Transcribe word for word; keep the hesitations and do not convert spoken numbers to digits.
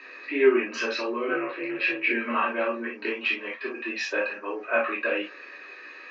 experiences or learning of English and German, I value engaging activities that involve everyday